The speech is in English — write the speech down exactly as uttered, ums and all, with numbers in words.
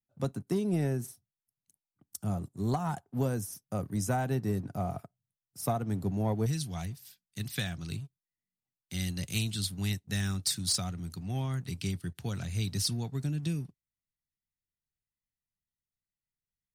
But the thing is, uh, Lot was uh, resided in uh, Sodom and Gomorrah with his wife and family. And the angels went down to Sodom and Gomorrah. They gave a report like, hey, this is what we're going to do.